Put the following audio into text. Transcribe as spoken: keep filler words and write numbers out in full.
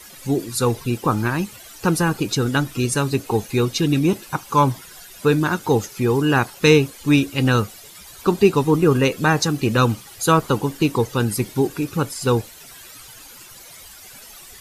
vụ dầu khí Quảng Ngãi tham gia thị trường đăng ký giao dịch cổ phiếu chưa niêm yết Upcom với mã cổ phiếu là pê quy en. Công ty có vốn điều lệ ba trăm tỷ đồng do Tổng công ty Cổ phần Dịch vụ Kỹ thuật Dầu